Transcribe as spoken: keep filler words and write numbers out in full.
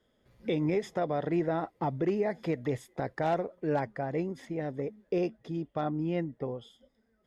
En esta barrida habría que destacar la carencia de equipamientos.